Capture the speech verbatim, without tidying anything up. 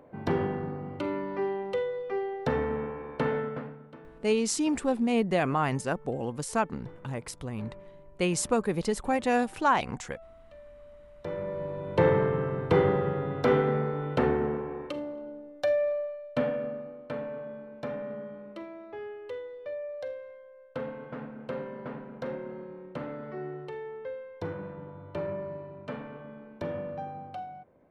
They seem to have made their minds up all of a sudden, I explained. They spoke of it as quite a flying trip.